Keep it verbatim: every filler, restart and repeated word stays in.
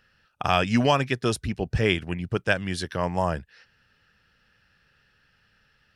Uh, you want to get those people paid when you put that music online.